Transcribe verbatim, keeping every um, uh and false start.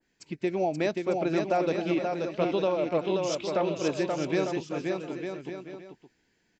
que teve um aumento, teve foi um apresentado aumento, aqui para todos que estavam presentes no evento, no evento, evento, evento.